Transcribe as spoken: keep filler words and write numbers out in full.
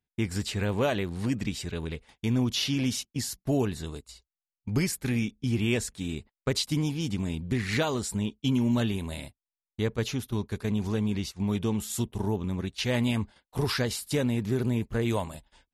Их зачаровали, выдрессировали и научились использовать. Быстрые и резкие, почти невидимые, безжалостные и неумолимые. Я почувствовал, как они вломились в мой дом с утробным рычанием, круша стены и дверные проемы.